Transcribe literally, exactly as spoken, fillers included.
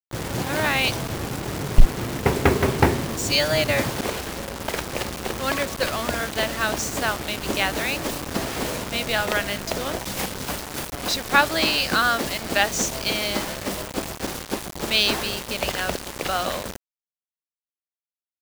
Alright. See you later. I wonder if the owner of that house is out maybe gathering. Maybe I'll run into him. I should probably um, invest in maybe getting a bow.